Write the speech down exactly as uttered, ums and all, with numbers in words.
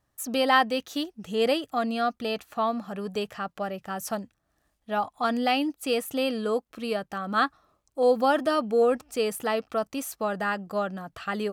त्यसबेलादेखि, धेरै अन्य प्लेटफर्महरू देखा परेका छन्, र अनलाइन चेसले लोकप्रियतामा ओभर द बोर्ड चेसलाई प्रतिस्पर्धा गर्न थाल्यो।